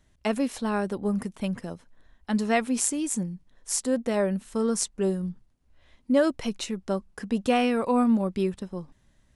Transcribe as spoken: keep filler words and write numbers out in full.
Every flower that one could think of, and of every season, stood there in fullest bloom. No picture book could be gayer or more beautiful.